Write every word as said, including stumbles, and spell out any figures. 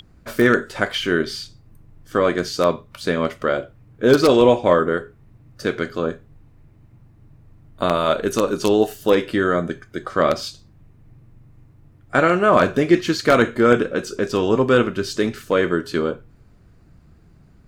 Favorite textures for like a sub sandwich bread. It is a little harder, typically. Uh, it's a it's a little flakier on the the crust. I don't know. I think it's just got a good. It's it's a little bit of a distinct flavor to it.